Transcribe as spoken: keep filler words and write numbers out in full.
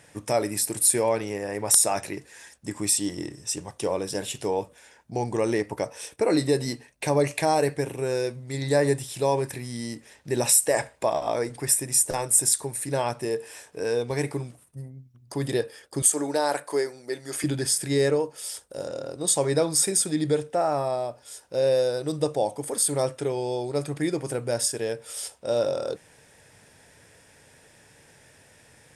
brutali distruzioni e ai massacri di cui si, si macchiò l'esercito mongolo all'epoca. Però l'idea di cavalcare per eh, migliaia di chilometri nella steppa, in queste distanze sconfinate, eh, magari con un, come dire, con solo un arco e, un- e il mio filo destriero, eh, non so, mi dà un senso di libertà eh, non da poco. Forse un altro, un altro periodo potrebbe essere eh,